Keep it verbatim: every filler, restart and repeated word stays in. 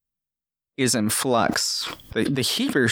is in flux. The, the Hebrew